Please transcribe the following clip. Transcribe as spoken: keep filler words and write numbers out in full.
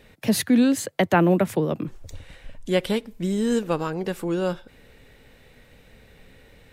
kan skyldes, at der er nogen, der fodrer dem? Jeg kan ikke vide, hvor mange der fodrer